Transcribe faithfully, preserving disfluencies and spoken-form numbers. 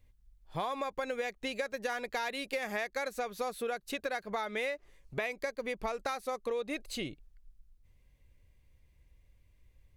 हम अपन व्यक्तिगत जानकारीकेँ हैकरसभसँ सुरक्षित रखबामे बैंकक विफलतासँ क्रोधित छी।